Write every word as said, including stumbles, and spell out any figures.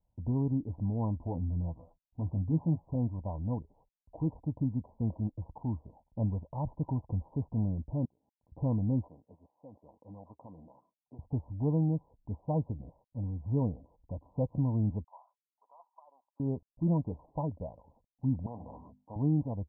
Stability is more important than ever. When conditions change without notice, quick strategic thinking is crucial, and with obstacles consistently impending, determination is essential in overcoming them. It's this willingness, decisiveness, and resilience that sets Marines apart. With our fighting spirit, we don't just fight battles, we win them. Marines are the